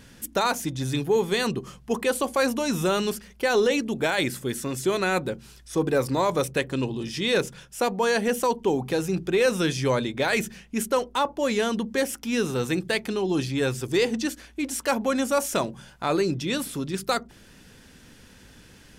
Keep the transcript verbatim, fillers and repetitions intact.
Está se desenvolvendo porque só faz dois anos que a Lei do Gás foi sancionada. Sobre as novas tecnologias, Saboia ressaltou que as empresas de óleo e gás estão apoiando pesquisas em tecnologias verdes e descarbonização. Além disso, destacou